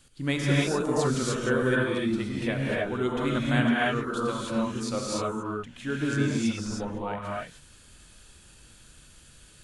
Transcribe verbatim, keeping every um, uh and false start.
He may set forth in search of a fair lady to take captive, or to obtain a magic herb or stone to suffer, to cure diseases and prolong life.